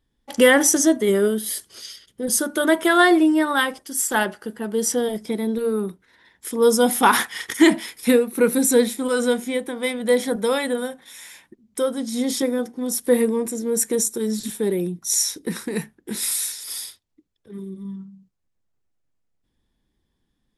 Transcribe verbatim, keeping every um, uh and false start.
Graças a Deus. Eu só tô naquela linha lá que tu sabe, com a cabeça querendo filosofar. Que o professor de filosofia também me deixa doida, né? Todo dia chegando com umas perguntas, umas questões diferentes. Hum.